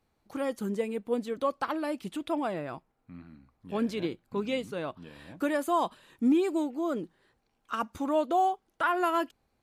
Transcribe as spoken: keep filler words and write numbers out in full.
우크라이나 전쟁의 본질도 달러의 기축통화예요. 음, 예. 본질이 거기에 있어요. 음, 예. 그래서 미국은 앞으로도 달러가